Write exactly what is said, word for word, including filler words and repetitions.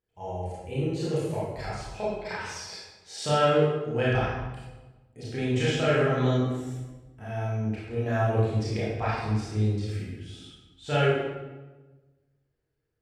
of Into the Fogcast podcast. So we're back. It's been just over a month and we're now looking to get back into the interviews. So